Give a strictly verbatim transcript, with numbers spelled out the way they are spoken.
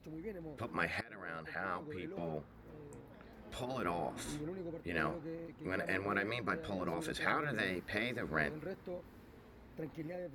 put my head around how people pull it off, you know, when, and what I mean by pull it off is how do they pay the rent